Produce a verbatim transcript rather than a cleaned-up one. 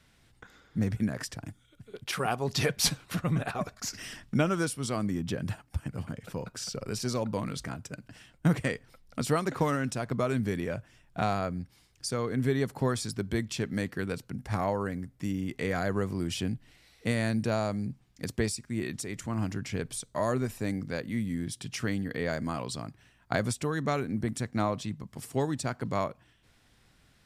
Maybe next time. Travel tips from Alex. None of this was on the agenda, by the way, folks. So this is all bonus content. Okay, let's round the corner and talk about NVIDIA. Um, so NVIDIA, of course, is the big chip maker that's been powering the A I revolution. And um, it's basically, its H one hundred chips are the thing that you use to train your A I models on. I have a story about it in Big Technology, but before we talk about